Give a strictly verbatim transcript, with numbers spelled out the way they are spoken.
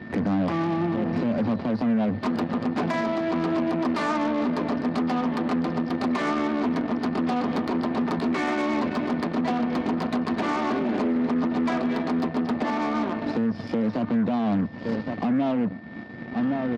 给刚有，再再再上一来。So, so it's up and down. I'm not. I'm not.